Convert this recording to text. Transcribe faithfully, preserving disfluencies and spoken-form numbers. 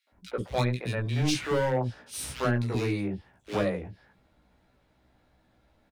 the point in a neutral, friendly way.